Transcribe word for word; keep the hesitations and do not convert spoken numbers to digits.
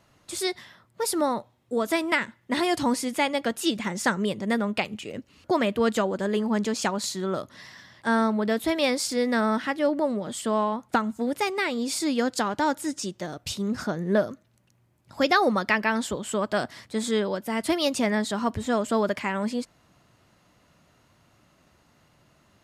就是为什么我在那，然后又同时在那个祭坛上面的那种感觉。过没多久，我的灵魂就消失了。嗯，我的催眠师呢，他就问我说，仿佛在那一世有找到自己的平衡了。回到我们刚刚所说的，就是我在催眠前的时候，不是有说我的凯龙星